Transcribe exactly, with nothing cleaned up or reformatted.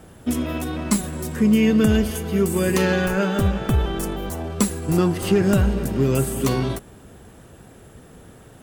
К ненастью варя, но вчера было сон.